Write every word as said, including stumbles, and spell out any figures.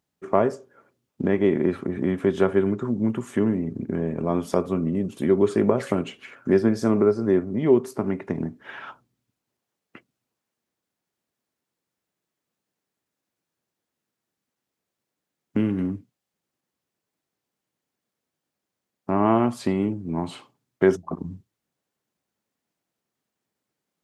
faz, né, que ele ele fez já fez muito muito filme, eh, lá nos Estados Unidos, e eu gostei bastante, mesmo ele sendo brasileiro. E outros também que tem, né. Uhum. Ah, sim, nossa, pesado.